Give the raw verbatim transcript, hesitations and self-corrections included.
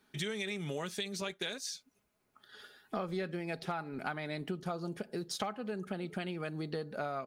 You doing any more things like this? Oh, we are doing a ton. I mean, in two thousand, it started in twenty twenty when we did uh,